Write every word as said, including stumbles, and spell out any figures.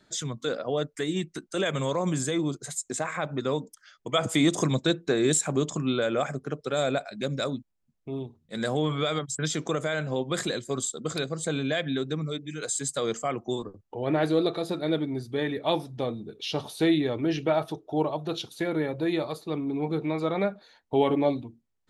خدش منطقه، هو تلاقيه طلع من وراهم ازاي وسحب بدو، وبيعرف يدخل منطقه يسحب ويدخل لوحده كده بطريقه لا جامده قوي. مم. ان هو بقى ما بيستناش الكوره فعلا، هو بيخلق الفرصه بيخلق الفرصه للاعب اللي قدامه ان هو يديله الاسيست او يرفع له كوره. هو انا عايز اقول لك اصلا انا بالنسبه لي افضل شخصيه، مش بقى في الكوره، افضل شخصيه رياضيه اصلا من وجهه نظر انا هو رونالدو.